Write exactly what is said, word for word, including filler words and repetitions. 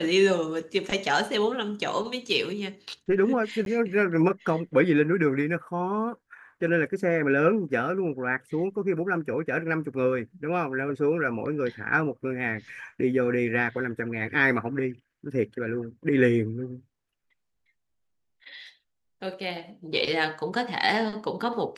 Đi lừa ch phải chở xe bốn lăm chỗ mới chịu nha. Thì đúng rồi, cái nó rất là mất công, bởi vì lên núi đường đi nó khó, cho nên là cái xe mà lớn chở luôn một loạt xuống, có khi bốn lăm chỗ chở được năm chục người, đúng không? Lên xuống rồi mỗi người thả một ngân hàng, đi vô đi ra có năm trăm ngàn, ai mà không đi, nó thiệt cho bà luôn, đi liền luôn. Ok, vậy là cũng có thể cũng có một